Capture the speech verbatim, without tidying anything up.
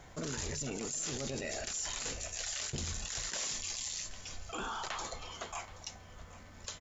What a magazine. Let's see what it is.